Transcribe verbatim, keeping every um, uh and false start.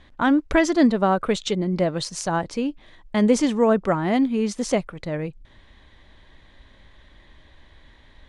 I'm president of our Christian Endeavour Society, and this is Roy Bryan. He's the secretary.